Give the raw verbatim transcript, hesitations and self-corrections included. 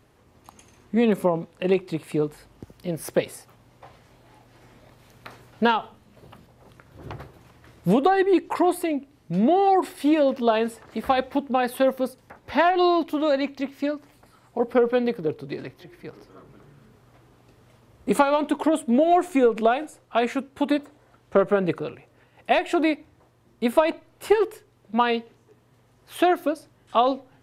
uniform electric field in space. Now, would I be crossing more field lines if I put my surface parallel to the electric field or perpendicular to the electric field? If I want to cross more field lines, I should put it perpendicularly. Actually, if I tilt my surface, I'll